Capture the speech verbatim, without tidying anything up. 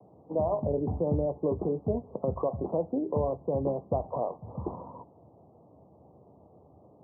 Now at every SailNash location across the country or on sail nash dot com.